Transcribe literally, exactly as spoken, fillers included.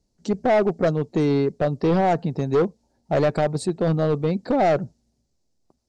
que pagam para não ter, para não ter hack, entendeu? Aí ele acaba se tornando bem caro.